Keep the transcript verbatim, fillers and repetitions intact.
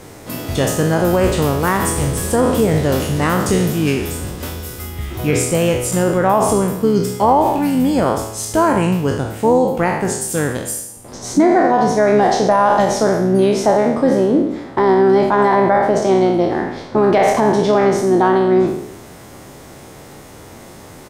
Just another way to relax and soak in those mountain views. Your stay at Snowbird also includes all three meals, starting with a full breakfast service. Snowbird Lodge is very much about a sort of new Southern cuisine, and they find that in breakfast and in dinner. And when guests come to join us in the dining room,